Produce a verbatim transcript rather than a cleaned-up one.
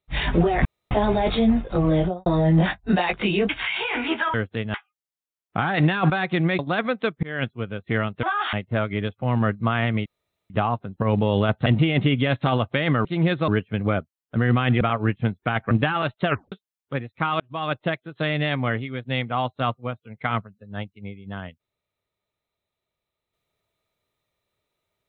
where the legends live on. Back to you. Thursday night. All right, now back in Mickey's eleventh appearance with us here on Thursday Night Tailgate is former Miami Dolphins Pro Bowl left and T N T guest Hall of Famer, his Richmond Webb. Let me remind you about Richmond's background. Dallas, Texas, played his college ball at Texas A and M, where he was named All-Southwestern Conference in nineteen eighty-nine.